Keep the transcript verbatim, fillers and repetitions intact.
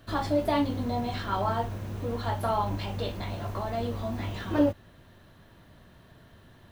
ขอช่วยแจ้งนิดนึงได้ไหมคะว่าคุณลูกค้าจองแพ็กเกจไหนแล้วก็ได้อยู่ห้องไหนคะ